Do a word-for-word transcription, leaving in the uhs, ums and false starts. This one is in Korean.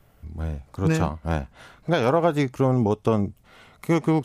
네, 그렇죠. 네. 네. 그러니까 여러 가지 그런 뭐 어떤 그, 그